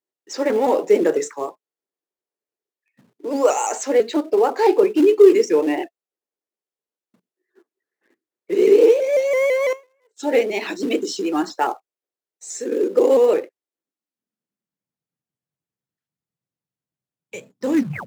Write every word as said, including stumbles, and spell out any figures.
それも全裸ですか？うわ、それちょっと若い子行きにくいですよね。ええ！それね、初めて知りました。すごい。え、どういう